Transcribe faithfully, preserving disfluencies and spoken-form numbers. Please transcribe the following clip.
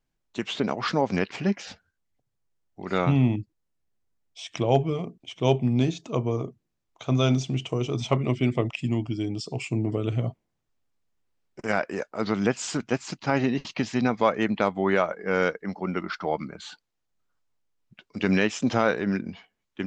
Gibt's den auch schon auf Netflix? Oder? Hm. Ich glaube ich glaube nicht, aber kann sein, dass ich mich täusche. Also, ich habe ihn auf jeden Fall im Kino gesehen, das ist auch schon eine Weile her. Ja, ja, also letzte, letzte Teil, den ich gesehen habe, war eben da, wo er äh, im Grunde gestorben ist. Und im nächsten Teil, im, dem